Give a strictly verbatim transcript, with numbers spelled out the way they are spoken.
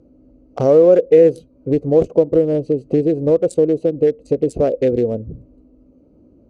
However, as with most compromises, this is not a solution that satisfies everyone.